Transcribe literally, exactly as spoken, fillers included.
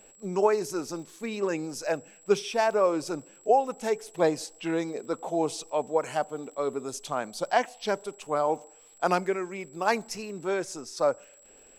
noises and feelings and the shadows and all that takes place during the course of what happened over this time. So Acts chapter twelve, and I'm going to read nineteen verses. So